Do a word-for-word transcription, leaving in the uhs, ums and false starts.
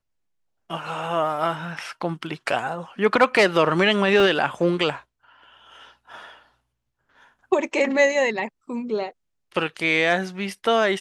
Ah, es complicado. Yo creo que dormir en medio de la jungla, ¿Por qué en medio de la jungla? porque has visto, hay